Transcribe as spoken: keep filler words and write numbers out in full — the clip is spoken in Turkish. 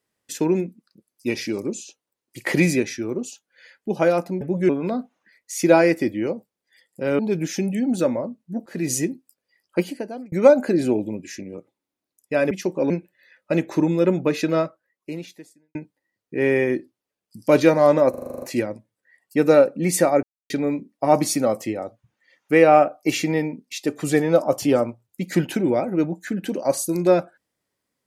sorun yaşıyoruz. Bir kriz yaşıyoruz. Bu hayatın bu yoluna sirayet ediyor. Bunu da düşündüğüm zaman bu krizin hakikaten bir güven krizi olduğunu düşünüyorum. Yani birçok alan hani kurumların başına eniştesinin e, bacanağını atayan ya da lise arkadaşının abisini atayan veya eşinin işte kuzenini atayan bir kültür var ve bu kültür aslında